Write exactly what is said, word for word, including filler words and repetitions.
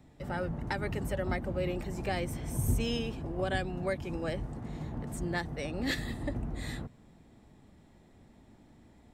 if I would ever consider microblading, because you guys see what I'm working with. It's nothing.